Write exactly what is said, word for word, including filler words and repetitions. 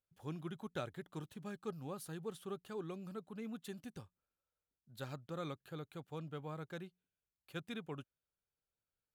ଫୋନ୍‌ଗୁଡ଼ିକୁ target କରୁଥିବା ଏକ ନୂଆ ସାଇବର ସୁରକ୍ଷା ଉଲ୍ଲଙ୍ଘନକୁ ନେଇ ମୁଁ ଚିନ୍ତିତ, ଯାହା ଦ୍ୱାରା ଲକ୍ଷ ଲକ୍ଷ ଫୋନ୍ ବ୍ୟବହାରକାରୀ କ୍ଷତିରେ ପଡ଼ୁ